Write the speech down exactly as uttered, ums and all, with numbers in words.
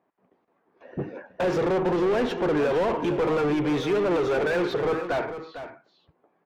Es reprodueix per llavor i per la divisió de les arrels reptants.